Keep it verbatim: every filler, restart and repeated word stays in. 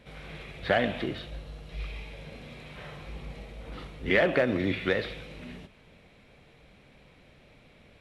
scientist. The air can be replaced.